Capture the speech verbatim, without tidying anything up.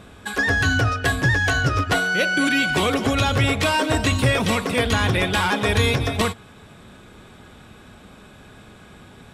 ए टूरी गोल गुलाबी गाल दिखे होठे लाल लाल रे।